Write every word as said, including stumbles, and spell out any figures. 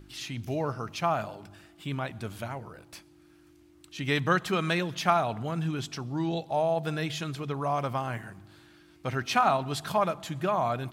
she bore her child, he might devour it. She gave birth to a male child, one who is to rule all the nations with a rod of iron. But her child was caught up to God and